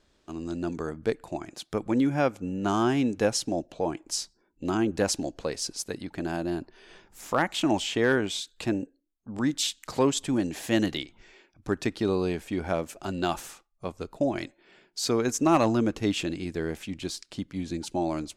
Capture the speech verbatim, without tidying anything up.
on the number of Bitcoins. But when you have nine decimal points, nine decimal places that you can add in, fractional shares can reach close to infinity, particularly if you have enough of the coin. So it's not a limitation either if you just keep using smaller and